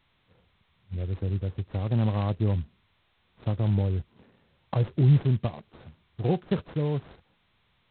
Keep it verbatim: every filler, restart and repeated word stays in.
Ja, wie soll ich das jetzt sagen am Radio? Sag einmal, als unsympath, rücksichtslos,